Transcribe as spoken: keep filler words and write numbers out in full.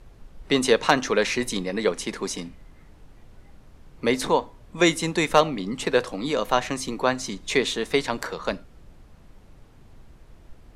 并且判处了十几年的有期徒刑。没错，未经对方明确的同意而发生性关系确实非常可恨。